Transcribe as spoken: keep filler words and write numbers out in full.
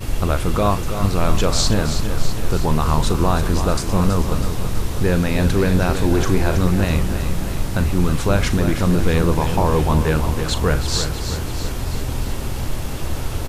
And I forgot, as I have just said, that when the house of life is thus thrown open, there may enter in that for which we have no name, and human flesh may become the veil of a horror one dare not express.